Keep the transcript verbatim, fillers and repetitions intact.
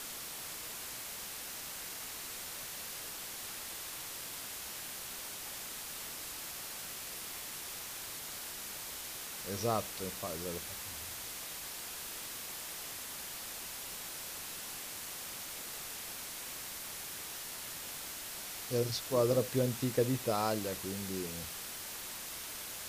Esatto, infatti. È la squadra più antica d'Italia, quindi